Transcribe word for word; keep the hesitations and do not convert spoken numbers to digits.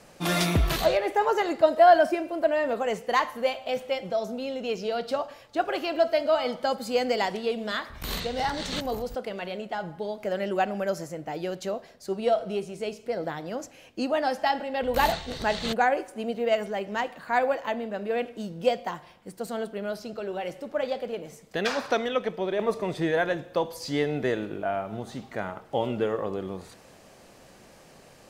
Oigan, estamos en el conteo de los cien punto nueve mejores tracks de este dos mil dieciocho. Yo, por ejemplo, tengo el top cien de la D J Mag, que me da muchísimo gusto que Marianita Bo quedó en el lugar número sesenta y ocho, subió dieciséis peldaños. Y bueno, está en primer lugar Martin Garrix, Dimitri Vegas Like Mike, Hardwell, Armin van Buuren y Guetta. Estos son los primeros cinco lugares. ¿Tú por allá qué tienes? Tenemos también lo que podríamos considerar el top cien de la música under o de los